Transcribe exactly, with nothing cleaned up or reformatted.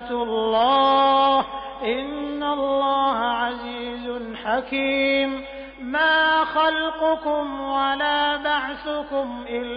الله إن الله عزيز حكيم ما خلقكم ولا بعثكم إلا